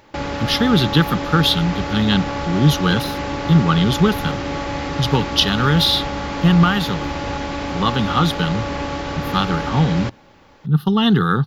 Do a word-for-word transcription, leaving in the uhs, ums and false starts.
I'm sure he was a different person depending on who he was with and when he was with them. He was both generous and miserly, a loving husband and father at home, and a philanderer